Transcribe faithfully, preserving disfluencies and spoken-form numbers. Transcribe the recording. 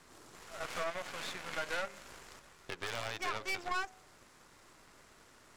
Apparemment, faut suivre madame. Eh bien là, regardez-moi.